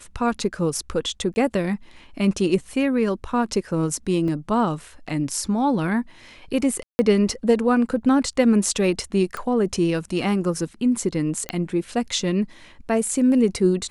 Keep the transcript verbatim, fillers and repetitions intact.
particles put together and the ethereal particles being above and smaller, it is evident that one could not demonstrate the equality of the angles of incidence and reflection by similitude